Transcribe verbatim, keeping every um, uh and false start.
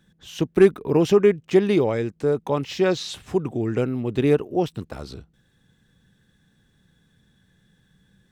Sprig roasted chilli آئیل تہٕ conscious food golden مٔدریر اوس نہٕ تازٕ۔